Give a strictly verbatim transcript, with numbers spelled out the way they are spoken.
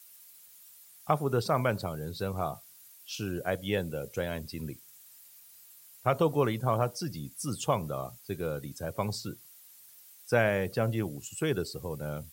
哈佛的上半场人生哈是 I B M 的专案经理，他透过了一套他自己自创的、啊、这个理财方式，在将近五十岁的时候呢，